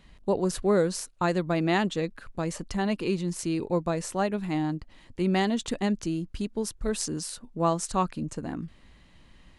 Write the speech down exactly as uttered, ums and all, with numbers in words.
What was worse, either by magic, by satanic agency, or by sleight of hand, they managed to empty people's purses whilst talking to them.